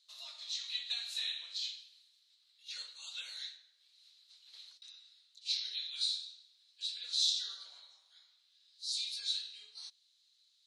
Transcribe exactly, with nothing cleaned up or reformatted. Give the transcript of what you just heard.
The fuck did you get that sandwich? Your mother. Julian, listen. There's a bit of a stir going on. Seems there's a new